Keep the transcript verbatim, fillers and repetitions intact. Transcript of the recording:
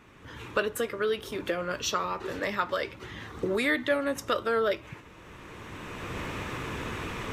But it's like a really cute donut shop, and they have like weird donuts, but they're like